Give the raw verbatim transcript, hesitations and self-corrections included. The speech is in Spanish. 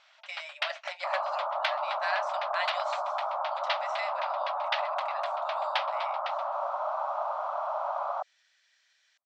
que igual este viaje a otro planeta son años, muchas veces, bueno, esperemos que en el futuro